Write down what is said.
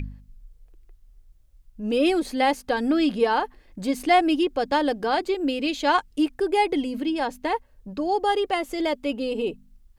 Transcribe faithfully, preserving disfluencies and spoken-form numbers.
में उसलै सटन्न होई गेआ जिसलै मिगी पता लग्गा जे मेरे शा इक गै डलीवरी आस्तै दो बारी पैसे लैते गे हे!